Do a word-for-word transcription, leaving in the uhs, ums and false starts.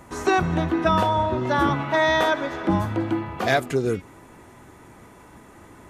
Simply 'cause our hair is long. After the